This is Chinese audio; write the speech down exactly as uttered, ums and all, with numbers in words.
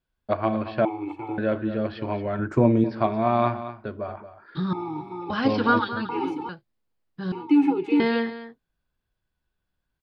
然后像大家比较喜欢玩的捉迷藏啊，对吧？嗯，我还喜欢玩那个，嗯，就是我之前